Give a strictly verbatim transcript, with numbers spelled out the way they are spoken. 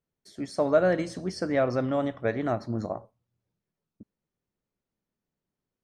Ur yessaweḍ ara adlis wis ad yerẓ amennuɣ n yiqbayliyen ɣer tmuzɣa.